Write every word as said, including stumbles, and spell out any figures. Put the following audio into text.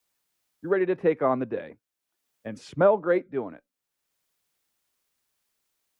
You're ready to take on the day and smell great doing it.